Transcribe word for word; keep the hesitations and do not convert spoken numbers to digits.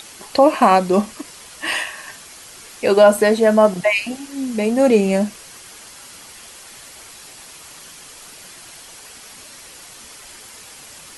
Torrado. Eu gosto da gema bem, bem durinha.